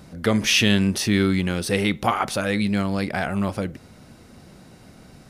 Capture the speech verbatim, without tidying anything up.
gumption to, you know, say, hey, Pops, I, you know, like, I don't know if I'd